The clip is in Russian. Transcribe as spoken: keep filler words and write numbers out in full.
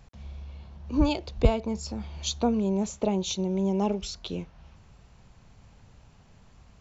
нет пятница что мне иностранщина меня на русские